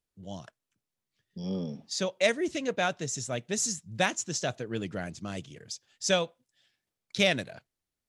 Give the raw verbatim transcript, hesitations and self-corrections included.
want. Mm. So everything about this is like, this is, that's the stuff that really grinds my gears. So Canada,